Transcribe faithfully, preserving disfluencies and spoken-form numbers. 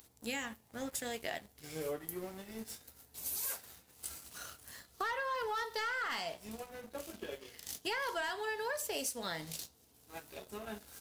Yeah, that looks really good. Did I order you one of these? Why do I want that? You want a double jacket. Yeah, but I want a North Face one. Not that one.